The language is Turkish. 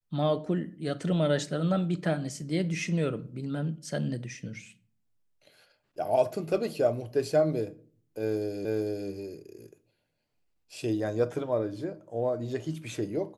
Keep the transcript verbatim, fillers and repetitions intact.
makul yatırım araçlarından bir tanesi diye düşünüyorum. Bilmem sen ne düşünürsün? Ya altın tabii ki ya muhteşem bir eee, şey yani yatırım aracı. Ona diyecek hiçbir şey yok.